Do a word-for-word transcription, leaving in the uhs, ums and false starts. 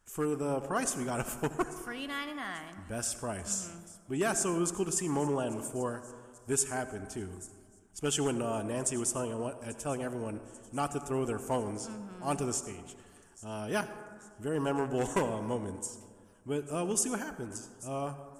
For the price we got it for. Free ninety-nine. Best price. Mm-hmm. But yeah, so it was cool to see Momoland before this happened too. Especially when uh, Nancy was telling uh, telling everyone not to throw their phones mm-hmm. onto the stage. Uh, yeah, very memorable uh, moments. But uh, we'll see what happens. Uh,